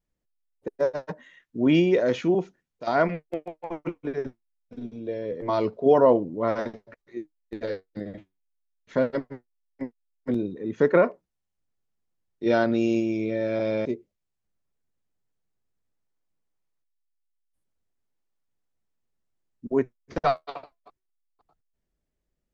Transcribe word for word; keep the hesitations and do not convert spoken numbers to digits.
واشوف تعامل ال- مع الكوره و يعني فاهم الفكره يعني. آه،